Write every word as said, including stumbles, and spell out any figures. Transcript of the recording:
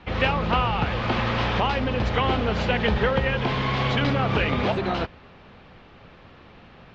Down high. Five minutes gone in the second period. Two nothing.